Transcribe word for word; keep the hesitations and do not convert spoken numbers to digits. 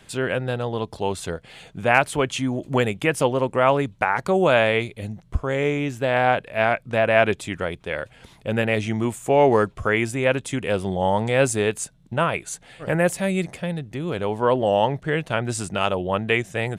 and then a little closer. That's what you, when it gets a little growly, back away and praise that that attitude right there. And then as you move forward, praise the attitude as long as it's nice. Right. And that's how you kind of do it over a long period of time. This is not a one-day thing.